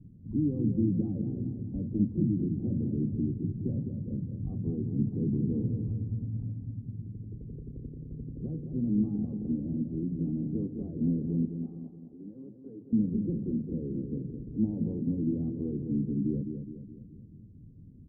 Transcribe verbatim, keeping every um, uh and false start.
D O D divers have contributed heavily to the success of Operation Sable Door. Less than a mile from the anchorage on a hillside near Vung Tau is an illustration of a different phase of small boat Navy operations in Vietnam.